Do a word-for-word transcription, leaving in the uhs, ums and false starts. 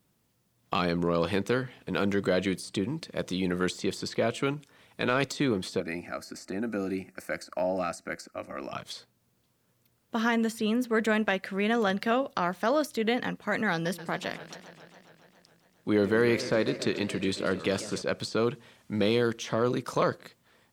I am Royal Hinther, an undergraduate student at the University of Saskatchewan, and I too am studying how sustainability affects all aspects of our lives. Behind the scenes, we're joined by Karina Lenko, our fellow student and partner on this project. We are very excited to introduce our guest this episode, Mayor Charlie Clark.